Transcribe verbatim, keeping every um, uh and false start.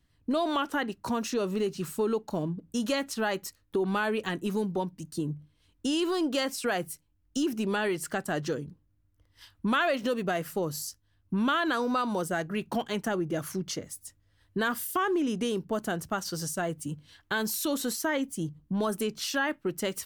No matter the country or village you follow come, e get right to marry and even born pikin. E even gets right if the marriage scatter join. Marriage no be by force. Man and woman must agree, can't enter with their full chest. Now, family dey important pass for society, and so society must they try protect